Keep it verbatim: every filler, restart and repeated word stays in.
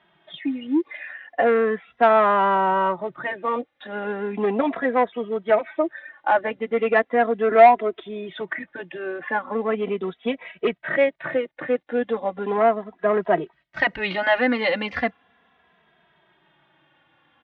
Suivi, heu, ça représente, heu, une non-présence aux audiences avec des délégataires de l'ordre qui s'occupent de faire renvoyer les dossiers et très, très, très peu de robes noires dans le palais. Très peu, il y en avait mais mais très